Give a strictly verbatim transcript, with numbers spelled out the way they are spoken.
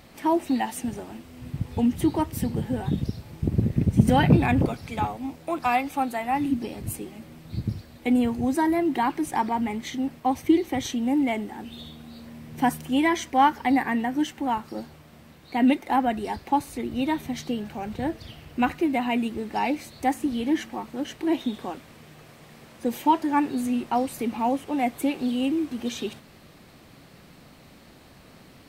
taufen lassen sollen, um zu Gott zu gehören. Sie sollten an Gott glauben und allen von seiner Liebe erzählen. In Jerusalem gab es aber Menschen aus vielen verschiedenen Ländern. Fast jeder sprach eine andere Sprache. Damit aber die Apostel jeder verstehen konnte, machte der Heilige Geist, dass sie jede Sprache sprechen konnten. Sofort rannten sie aus dem Haus und erzählten jedem die Geschichte.